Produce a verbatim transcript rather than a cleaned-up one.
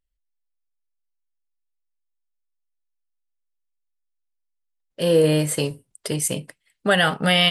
Eh, sí, sí, sí. Bueno,